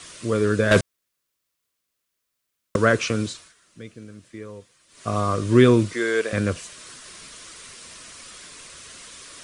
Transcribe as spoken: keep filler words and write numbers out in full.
whether that's directions, making them feel uh, real good and